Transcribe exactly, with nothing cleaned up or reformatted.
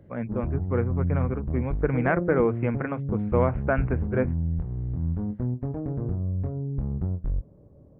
entonces por eso fue que nosotros pudimos terminar, pero siempre nos costó bastante estrés.